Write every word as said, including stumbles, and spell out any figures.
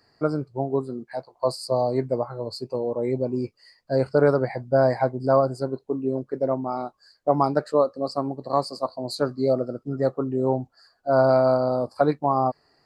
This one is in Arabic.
لازم تكون جزء من حياته الخاصة، يبدأ بحاجة بسيطة وقريبة ليه. آه، يختار رياضة بيحبها، يحدد لها وقت ثابت كل يوم كده. لو ما لو ما عندكش وقت مثلا، ممكن تخصص على خمستاشر دقيقة ولا تلاتين دقيقة كل يوم. آه تخليك مع